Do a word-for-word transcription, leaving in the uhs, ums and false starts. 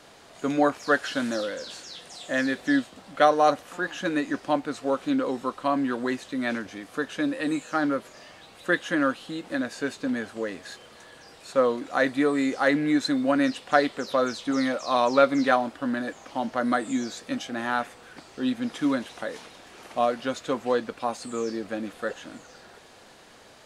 the more friction there is. And if you've got a lot of friction that your pump is working to overcome, you're wasting energy. Friction, any kind of friction or heat in a system is waste. So ideally, I'm using one inch pipe. If I was doing an eleven gallon per minute pump, I might use inch and a half or even two inch pipe, uh, just to avoid the possibility of any friction.